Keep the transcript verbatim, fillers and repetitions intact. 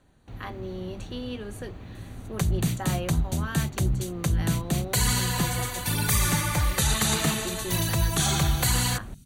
อันนี้ที่รู้สึกหงุดหงิดใจเพราะว่าจริงๆแล้ว